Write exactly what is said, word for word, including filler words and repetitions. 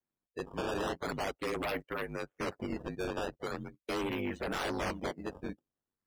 It's really open about gay rights during the fifties and gay rights during the eighties, and I loved it. This is